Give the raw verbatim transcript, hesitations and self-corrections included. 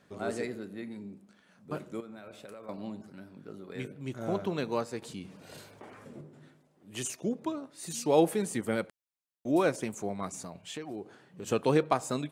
Mas aí eu digo, doidona, ela cheirava muito, né? Muita zoeira. Me, me ah. conta um negócio aqui. Desculpa se soar ofensivo, mas chegou essa informação. Chegou. Eu só estou repassando